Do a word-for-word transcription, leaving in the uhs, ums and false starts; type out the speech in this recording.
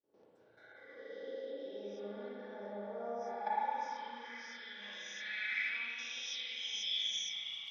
He is one of the world's oldest university with scientific research.